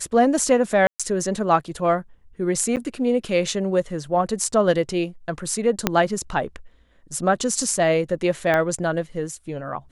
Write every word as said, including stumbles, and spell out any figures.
explained the state of affairs to his interlocutor, who received the communication with his wonted stolidity and proceeded to light his pipe, as much as to say that the affair was none of his funeral.